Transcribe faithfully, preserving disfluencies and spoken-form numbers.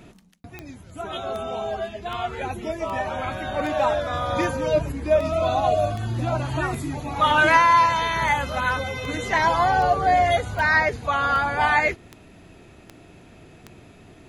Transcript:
We are going there, we are coming back. This road today is for us. Do you understand? Forever, we shall always fight for right.